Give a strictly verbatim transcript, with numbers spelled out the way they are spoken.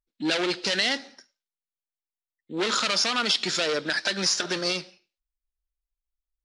لو الكنات والخرسانة مش كفاية بنحتاج نستخدم ايه؟